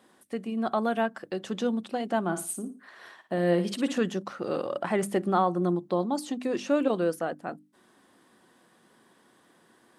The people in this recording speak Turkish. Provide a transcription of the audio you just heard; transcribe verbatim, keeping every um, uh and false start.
İstediğini alarak, eee, çocuğu mutlu edemezsin. Eee, hiçbir çocuk, ııı, her istediğini aldığında mutlu olmaz. Çünkü şöyle oluyor zaten